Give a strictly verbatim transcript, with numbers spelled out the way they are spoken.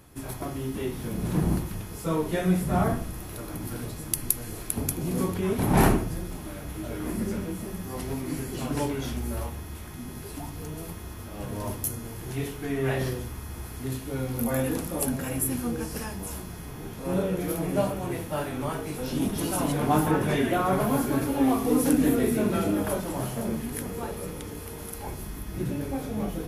habilitation. So can we start? Is it okay? Ești pe ești pe wireless sau? Care se concatrați? Da, conectare, mate cinci sau mate trei. Da, rămas mai acum, acolo să ne facem așa. De ce ne facem așa?